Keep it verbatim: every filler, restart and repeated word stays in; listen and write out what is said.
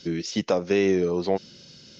Euh, si tu avais aux environs